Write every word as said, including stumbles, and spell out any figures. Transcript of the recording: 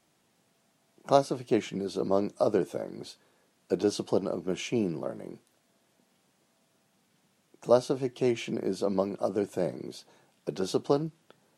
Classification is, among other things, a discipline of machine learning. Classification is, among other things, a discipline